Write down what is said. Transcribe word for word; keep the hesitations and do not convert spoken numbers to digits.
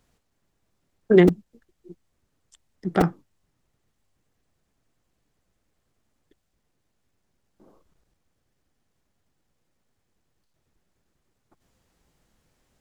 เนี่ยหรือเปล่า